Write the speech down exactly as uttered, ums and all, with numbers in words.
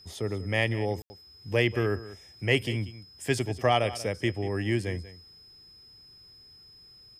sort of manual labor making physical products that people were using.